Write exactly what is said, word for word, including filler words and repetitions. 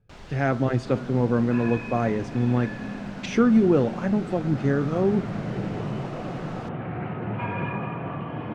to have my stuff come over, I'm gonna look biased. And I'm like, sure you will. I don't fucking care though.